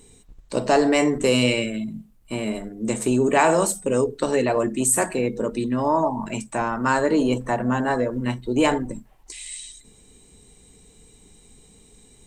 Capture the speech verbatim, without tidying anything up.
totalmente eh, desfigurados, productos de la golpiza que propinó esta madre y esta hermana de una estudiante.